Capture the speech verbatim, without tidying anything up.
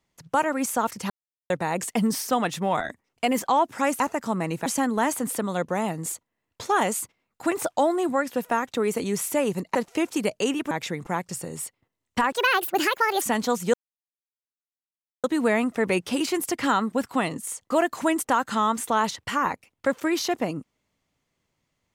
buttery soft Italian leather bags, and so much more. And is all priced ethical manufacturing, less than similar brands. Plus, Quince only works with factories that use safe and at fifty to eighty manufacturing practices. Pack your bags with high-quality essentials you'll be wearing for vacations to come with Quince. Go to quince.com slash pack for free shipping.